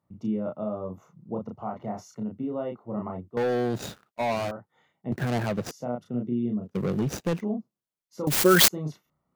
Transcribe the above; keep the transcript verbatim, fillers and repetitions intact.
idea of what the podcast is going to be like, what are my goals are, and kind of how the setup's going to be and like the release schedule. So first things